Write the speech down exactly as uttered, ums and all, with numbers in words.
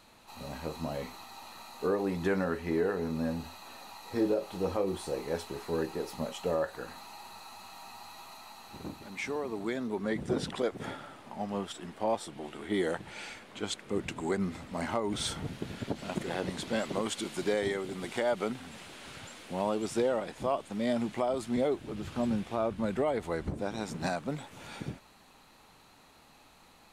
I have my early dinner here and then head up to the house, I guess, before it gets much darker. I'm sure the wind will make this clip almost impossible to hear. Just about to go in my house after having spent most of the day out in the cabin. While I was there, I thought the man who plows me out would have come and plowed my driveway, but that hasn't happened.